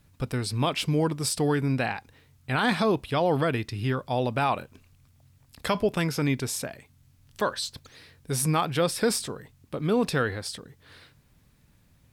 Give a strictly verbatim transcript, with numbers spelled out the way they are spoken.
But there's much more to the story than that, and I hope y'all are ready to hear all about it. A couple things I need to say. First, this is not just history, but military history.